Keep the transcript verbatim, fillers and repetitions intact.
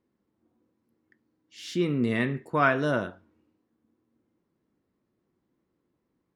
新年快乐！